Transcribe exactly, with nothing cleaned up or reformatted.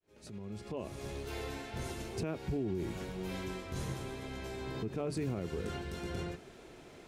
Simonis Clock, Tap Pool League, Lakazi Hybrid.